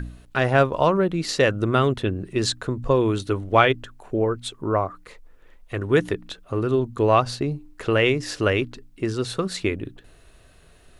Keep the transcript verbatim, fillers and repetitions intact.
I have already said the mountain is composed of white quartz rock, and with it a little glossy clay slate is associated.